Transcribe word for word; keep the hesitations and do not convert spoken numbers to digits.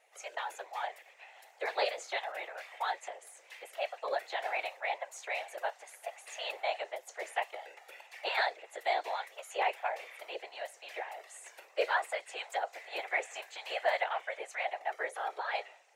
two thousand one. Their latest generator, Quantus, is capable of generating random streams of up to sixteen megabits per second, and it's available on P C I cards and even U S B drives. They've also teamed up with the University of Geneva to offer these random numbers online.